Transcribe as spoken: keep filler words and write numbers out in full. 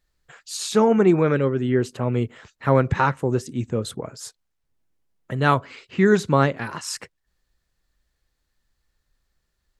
So many women over the years tell me how impactful this ethos was. And now here's my ask.